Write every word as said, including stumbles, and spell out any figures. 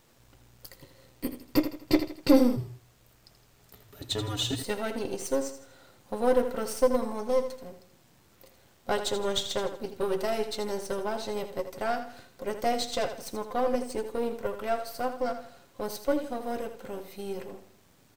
Бачимо, що сьогодні Ісус говорить про силу молитви. Бачимо, що, відповідаючи на зауваження Петра про те, що смоковницю, яку він прокляв, сохла, Господь говорить про віру.